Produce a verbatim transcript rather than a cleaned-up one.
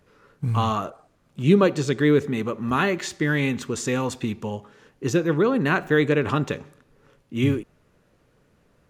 Mm-hmm. Uh, you might disagree with me, but my experience with salespeople is that they're really not very good at hunting. You,